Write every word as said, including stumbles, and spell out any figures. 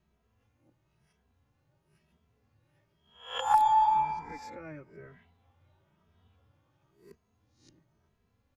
There's a big sky up there.